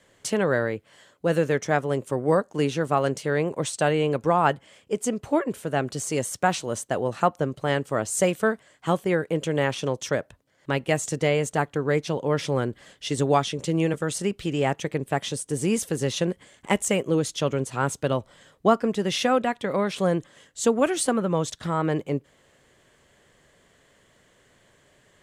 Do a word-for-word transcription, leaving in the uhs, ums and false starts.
itinerary. Whether they're traveling for work, leisure, volunteering, or studying abroad, it's important for them to see a specialist that will help them plan for a safer, healthier international trip. My guest today is Doctor Rachel Orchelin. She's a Washington University pediatric infectious disease physician at Saint Louis Children's Hospital. Welcome to the show, Doctor Orchelin. So what are some of the most common in